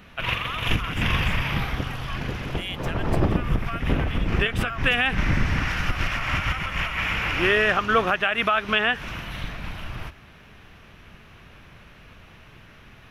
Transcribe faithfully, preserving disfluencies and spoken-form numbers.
देख सकते हैं ये हम लोग हजारीबाग में हैं।